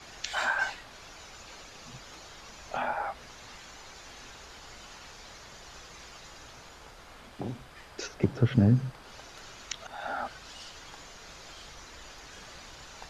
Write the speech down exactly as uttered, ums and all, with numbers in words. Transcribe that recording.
Das geht so schnell.